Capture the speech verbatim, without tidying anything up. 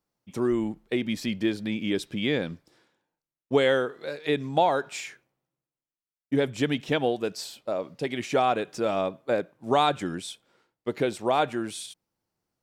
through A B C, Disney, E S P N, where in March you have Jimmy Kimmel that's uh, taking a shot at uh, at Rodgers because Rodgers